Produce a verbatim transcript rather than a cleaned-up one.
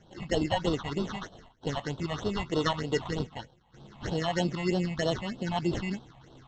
calidad de los servicios y a continuación el programa Inversionista. Se ha concluido mi interacción con una piscina